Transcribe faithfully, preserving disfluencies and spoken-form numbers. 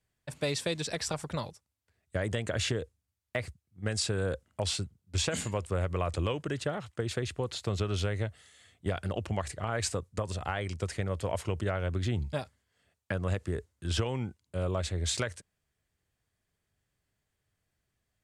P S V dus extra verknald? Ja, ik denk als je echt mensen, als ze beseffen wat we hebben laten lopen dit jaar, P S V-sporters, dan zullen ze zeggen, ja, een oppermachtig Ajax, dat, dat is eigenlijk datgene wat we de afgelopen jaren hebben gezien. Ja. En dan heb je zo'n, uh, laat ik zeggen, slecht